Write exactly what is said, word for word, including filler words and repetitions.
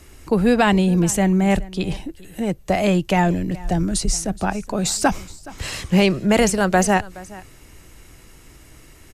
kuin hyvän ihmisen merkki, että ei käynyt nyt tämmöisissä paikoissa. No hei, Merja Sillanpää, sä